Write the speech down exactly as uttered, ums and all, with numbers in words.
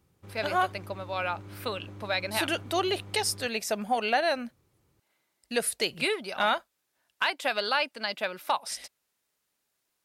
För jag vet Aha. att den kommer vara full på vägen hem. Så då, då lyckas du liksom hålla den luftig? Gud ja. ja. I travel light and I travel fast.